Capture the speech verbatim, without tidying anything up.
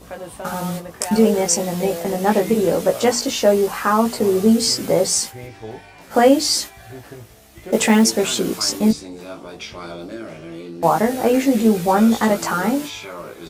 um, doing this in, a, in another video, but just to show you how to release this, place the transfer sheets in water. I usually do one at a time